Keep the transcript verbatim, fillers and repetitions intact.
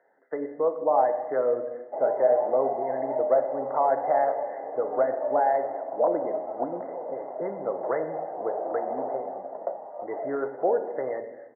Facebook Live shows such as Low Vanity, the Wrestling Podcast, The Red Flag, Wally and Week, and In the Ring with Lady Payne. And if you're a sports fan,